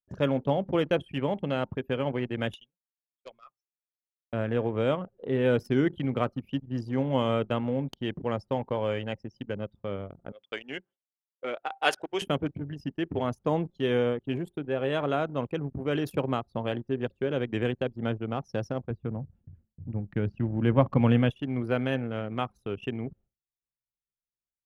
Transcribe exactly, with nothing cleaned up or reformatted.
très longtemps. Pour l'étape suivante, on a préféré envoyer des machines sur Mars, euh, les rovers, et euh, c'est eux qui nous gratifient de vision euh, d'un monde qui est pour l'instant encore euh, inaccessible à notre, euh, à notre œil nu. Euh, à, à ce propos, je fais un peu de publicité pour un stand qui est, euh, qui est juste derrière là, dans lequel vous pouvez aller sur Mars en réalité virtuelle avec des véritables images de Mars. C'est assez impressionnant. Donc, euh, si vous voulez voir comment les machines nous amènent euh, Mars chez nous,